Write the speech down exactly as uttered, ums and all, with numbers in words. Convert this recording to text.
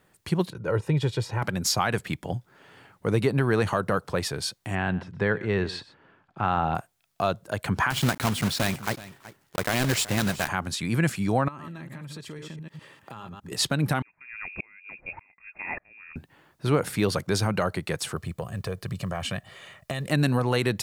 people or things just, just happen inside of people where they get into really hard, dark places. And there is uh, a, a compassion that comes from saying, I, like, I understand that that happens to you, even if you're not in that kind of situation. Um, spending time. This is what it feels like. This is how dark it gets for people, and to, to be compassionate. And and then related